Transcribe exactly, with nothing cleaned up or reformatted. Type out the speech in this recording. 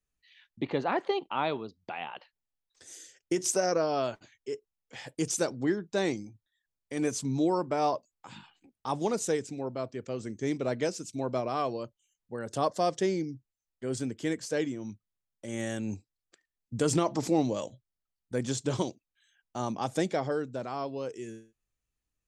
Because I think Iowa's bad. It's that uh, it, it's that weird thing, and it's more about. I want to say it's more about the opposing team, but I guess it's more about Iowa, where a top five team goes into Kinnick Stadium and does not perform well. They just don't. Um, I think I heard that Iowa is